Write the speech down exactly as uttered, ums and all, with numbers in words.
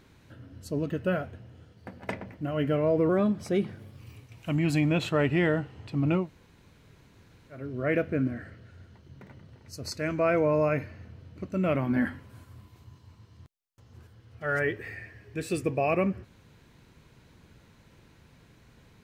So look at that. Now we got all the room, see? I'm using this right here to maneuver. Got it right up in there. So stand by while I put the nut on there. All right, this is the bottom.